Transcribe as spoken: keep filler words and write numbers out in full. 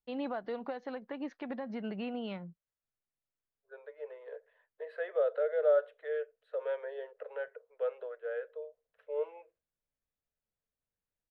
ही नहीं पाते, उनको ऐसा लगता है कि इसके बिना जिंदगी नहीं है। जिंदगी नहीं है। नहीं, सही बात है। अगर आज के समय में ये इंटरनेट बंद हो जाए तो फोन